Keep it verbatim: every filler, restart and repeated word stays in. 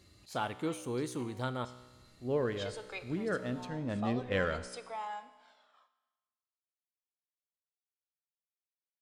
सारक्यो सोयी सुविधा ना. Gloria, we are entering a new era.